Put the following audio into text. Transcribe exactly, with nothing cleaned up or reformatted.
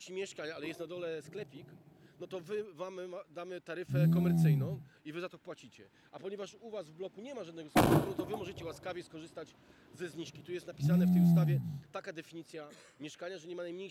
mieszkań, ale jest na dole sklepik, no to wy wam damy taryfę komercyjną i wy za to płacicie. A ponieważ u was w bloku nie ma żadnego sklepu, no to wy możecie łaskawie skorzystać ze zniżki. Tu jest napisane w tej ustawie taka definicja mieszkania, że nie ma najmniejszej